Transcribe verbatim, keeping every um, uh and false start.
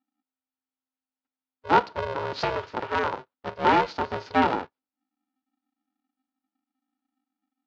Wat een waanzinnig verhaal. Het lijkt op een thriller.